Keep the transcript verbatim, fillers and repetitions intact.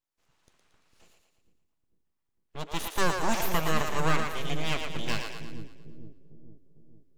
Ну ты что, будешь со мной разговаривать или нет, блядь?